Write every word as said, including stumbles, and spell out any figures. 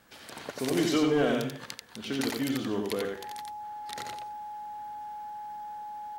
So let me zoom in and show you the fuses real quick.